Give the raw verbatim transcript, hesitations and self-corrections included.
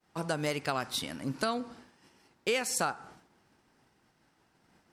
da América Latina. Então, essa